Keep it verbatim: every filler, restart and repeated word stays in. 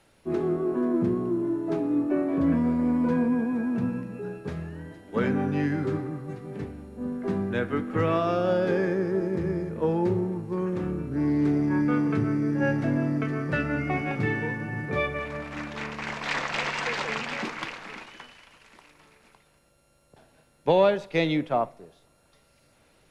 When you never cry over me. Boys, can you top this?